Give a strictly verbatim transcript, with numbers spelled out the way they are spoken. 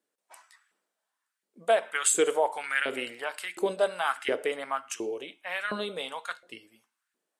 Beppe osservò con meraviglia che i condannati a pene maggiori erano i meno cattivi.